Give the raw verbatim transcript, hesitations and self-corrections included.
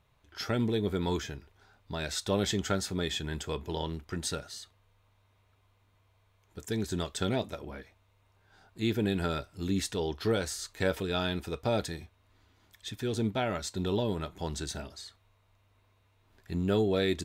trembling with emotion, my astonishing transformation into a blonde princess. But things do not turn out that way. Even in her least old dress, carefully ironed for the party, she feels embarrassed and alone at Pons's house. In no way